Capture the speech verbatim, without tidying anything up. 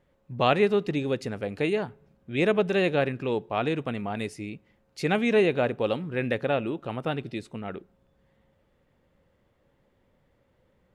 భార్యతో తిరిగి వచ్చిన వెంకయ్య వీరభద్రయ్య గారింట్లో పాలేరు పని మానేసి చినవీరయ్య గారి పొలం రెండెకరాలు కమతానికి తీసుకున్నాడు.